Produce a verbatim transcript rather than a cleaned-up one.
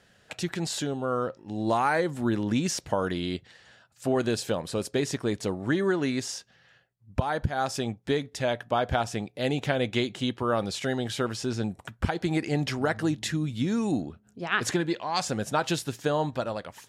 to consumer live release party for this film. So it's basically, it's a re-release, bypassing big tech, bypassing any kind of gatekeeper on the streaming services and piping it in directly to you. Yeah. It's going to be awesome. It's not just the film, but like a